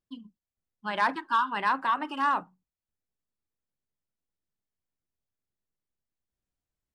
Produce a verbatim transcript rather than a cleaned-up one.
Ngoài đó chắc có, ngoài đó có mấy cái đó không?